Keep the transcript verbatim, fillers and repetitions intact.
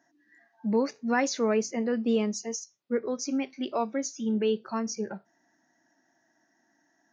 Both viceroys and audiences were ultimately overseen by a council of